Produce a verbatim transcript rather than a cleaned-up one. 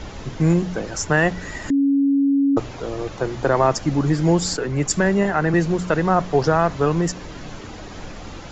Hmm, to je jasné. Ten teravádský buddhismus, nicméně animismus tady má pořád velmi